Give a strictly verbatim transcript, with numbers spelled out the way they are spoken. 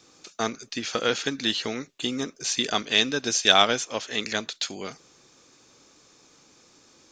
An die Veröffentlichung gingen sie am Ende des Jahres auf England-Tour.